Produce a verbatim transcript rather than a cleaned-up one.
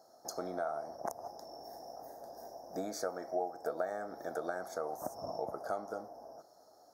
twenty-nine. These shall make war with the Lamb, and the Lamb shall overcome them.